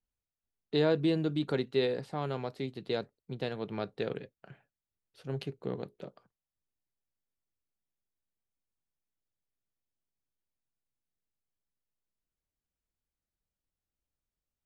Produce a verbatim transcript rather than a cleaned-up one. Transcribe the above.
Airbnb 借りて、サウナもついててや、みたいなこともあったよ、俺。それも結構良かった。